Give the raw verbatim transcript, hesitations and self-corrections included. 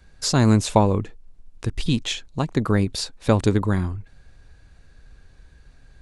Silence followed. The peach, like the grapes, fell to the ground.